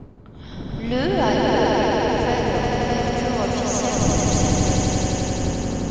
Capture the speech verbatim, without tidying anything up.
Le a été la nouvelle couverture officielle du site.